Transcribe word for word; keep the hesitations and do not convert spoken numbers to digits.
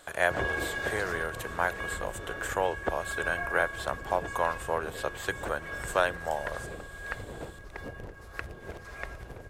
Apple is superior to Microsoft, the troll paused and grabbed some popcorn for the subsequent Flame More.